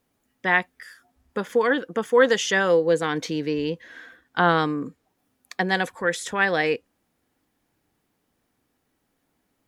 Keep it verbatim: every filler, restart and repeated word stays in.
back before before the show was on T V. Um, and then, of course, Twilight.